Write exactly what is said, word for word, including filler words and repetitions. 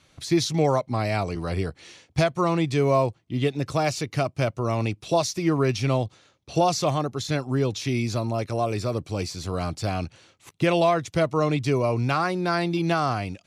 This is more up my alley right here. Pepperoni Duo, you're getting the classic cup pepperoni, plus the original, plus one hundred percent real cheese, unlike a lot of these other places around town. Get a large Pepperoni Duo, nine ninety-nine.